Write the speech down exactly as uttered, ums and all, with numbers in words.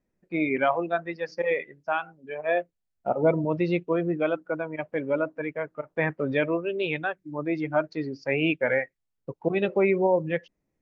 कि राहुल गांधी जैसे इंसान जो है, अगर मोदी जी कोई भी गलत कदम या फिर गलत तरीका करते हैं तो जरूरी नहीं है ना कि मोदी जी हर चीज सही ही करें। तो कोई ना कोई वो ऑब्जेक्शन